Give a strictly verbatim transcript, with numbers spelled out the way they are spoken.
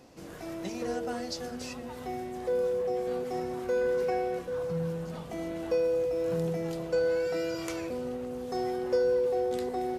你的白褶裙。